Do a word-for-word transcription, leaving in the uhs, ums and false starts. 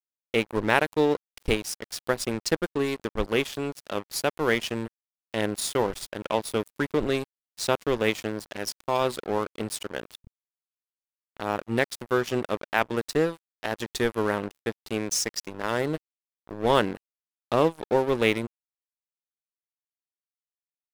a grammatical case expressing typically the relations of separation and source, and also frequently such relations as cause or instrument. Uh, next version of ablative, adjective around fifteen sixty-nine. one. Of or relating